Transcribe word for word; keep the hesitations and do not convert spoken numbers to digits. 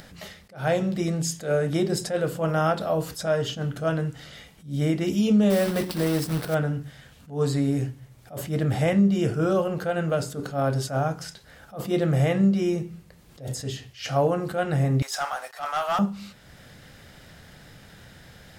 Geheimdienst äh, jedes Telefonat aufzeichnen können, jede E-Mail mitlesen können, wo sie auf jedem Handy hören können, was du gerade sagst, auf jedem Handy letztlich schauen können. Handys haben eine Kamera.